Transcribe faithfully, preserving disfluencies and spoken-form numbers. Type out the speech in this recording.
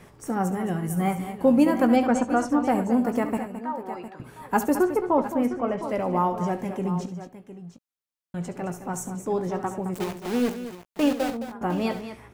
São as melhores, né? Combina também com essa próxima pergunta, que é a pergunta oito. As pessoas que possuem esse colesterol alto, já tem aquele dia, aquela situação toda, já está convivendo com isso, tem um tratamento,